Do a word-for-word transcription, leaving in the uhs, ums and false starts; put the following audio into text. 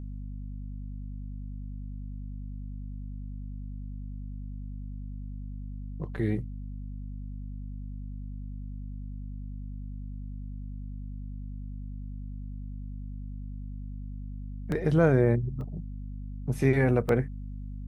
Ok. Es la de... Sí, la pareja.